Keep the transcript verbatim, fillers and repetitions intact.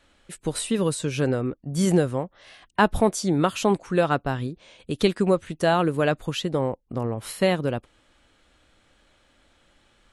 pour suivre ce jeune homme, dix-neuf ans, apprenti marchand de couleurs à Paris, et quelques mois plus tard, le voilà projeté dans, dans l'enfer de la